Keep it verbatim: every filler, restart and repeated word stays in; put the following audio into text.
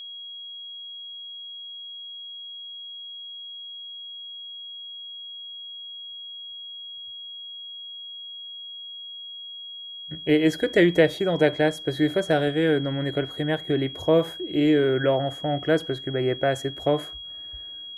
Et est-ce que tu as eu ta fille dans ta classe? Parce que des fois, ça arrivait euh, dans mon école primaire que les profs aient euh, leur enfant en classe parce que bah, il n'y avait pas assez de profs.